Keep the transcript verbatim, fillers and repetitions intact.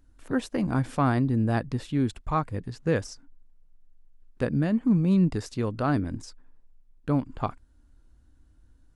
First thing I find in that disused pocket is this, that men who mean to steal diamonds don't talk.